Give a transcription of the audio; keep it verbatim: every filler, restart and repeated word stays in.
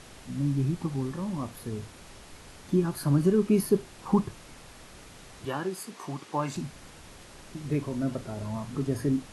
मैं यही तो बोल रहा हूँ आपसे कि आप समझ रहे हो कि इससे फूड यार इससे फूड पॉइजन। देखो मैं बता रहा हूँ आपको, जैसे